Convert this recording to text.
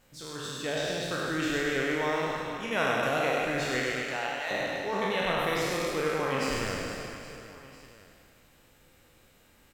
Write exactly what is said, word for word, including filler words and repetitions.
So for suggestions for Cruise Radio Rewind, email me, Doug at cruise radio dot net, or hit me up on Facebook, Twitter, or Instagram.